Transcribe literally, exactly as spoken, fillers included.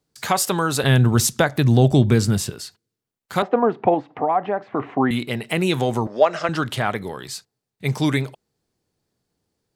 Customers and respected local businesses. Customers post projects for free in any of over one hundred categories, including